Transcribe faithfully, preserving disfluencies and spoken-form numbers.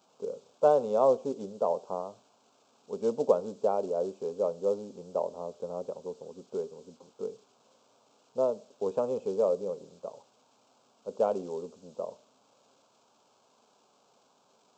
对，但你要去引导他，我觉得不管是家里还是学校，你就要去引导他，跟他讲说什么是对，什么是不对。那我相信学校一定有引导，那家里我就不知道。